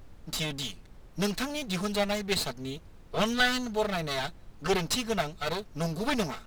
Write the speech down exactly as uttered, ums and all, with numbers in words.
मिथियो दि नोंथांनि दिहुनजानाय बेसादनि अनलाइन बरनायनाया गोरोन्थि गोनां आरो नंगुबै नङा।